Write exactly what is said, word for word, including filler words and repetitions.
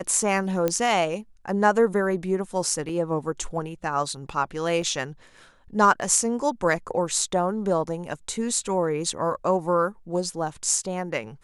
San Jose, another very beautiful city of over twenty thousand population, not a single brick or stone building of two stories or over was left standing.